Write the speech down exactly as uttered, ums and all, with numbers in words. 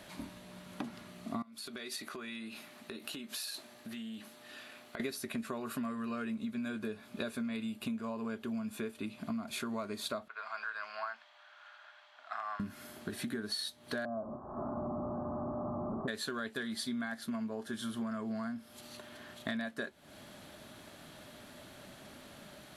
Um, so basically it keeps the, I guess the controller from overloading, even though the F M eighty can go all the way up to one fifty. I'm not sure why they stopped at one hundred and one. Um, but if you go to stat, okay, so right there you see maximum voltage is one oh one, and at that